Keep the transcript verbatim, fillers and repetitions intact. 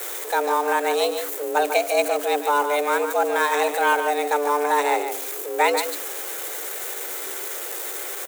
का मामला नहीं बल्कि एक रुकने पार्लियामान को नाअहल करार देने का मामला है। बेंच